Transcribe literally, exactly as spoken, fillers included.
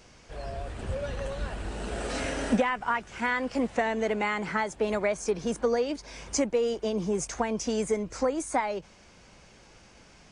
Gav, I can confirm that a man has been arrested. He's believed to be in his twenties, and police say